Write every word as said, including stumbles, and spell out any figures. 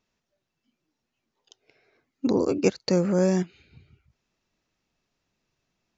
блогер тв